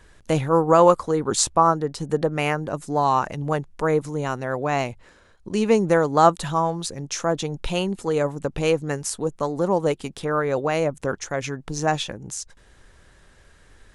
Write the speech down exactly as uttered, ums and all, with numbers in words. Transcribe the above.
They heroically responded to the demand of law and went bravely on their way, leaving their loved homes and trudging painfully over the pavements with the little they could carry away of their treasured possessions.